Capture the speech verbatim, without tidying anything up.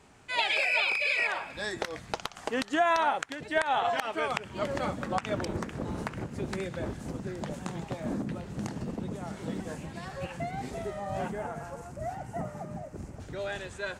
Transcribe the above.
There you go. Good job. Good job. Good job. Lock elbows. Tilt your head back. Tilt your head back. Big ass. Big ass. There you go. Go, N S F.